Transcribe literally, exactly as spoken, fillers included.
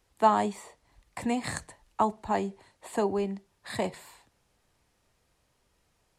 Ddaeth, cnicht, alpau, thywyn, chyff.